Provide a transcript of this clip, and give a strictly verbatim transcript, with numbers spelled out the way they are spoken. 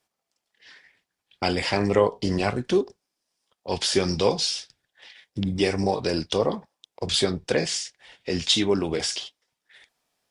Alejandro Iñárritu. Opción dos, Guillermo del Toro. Opción tres, El Chivo Lubeski.